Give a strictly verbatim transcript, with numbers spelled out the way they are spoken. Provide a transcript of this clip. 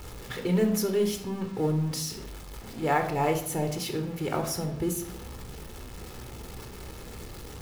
nach innen zu richten und ja gleichzeitig irgendwie auch so ein bisschen